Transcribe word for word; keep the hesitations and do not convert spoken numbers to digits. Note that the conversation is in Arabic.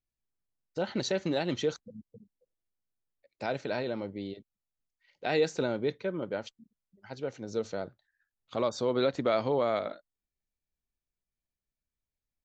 صراحة انا شايف ان الاهلي مش هيخسر. انت عارف الاهلي لما بي الاهلي يس لما بيركب ما بيعرفش، ما حدش بيعرف ينزله فعلا. خلاص هو دلوقتي بقى هو.